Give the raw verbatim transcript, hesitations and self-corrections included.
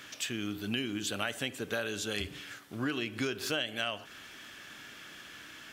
to the news, and I think that that is a really good thing. Now,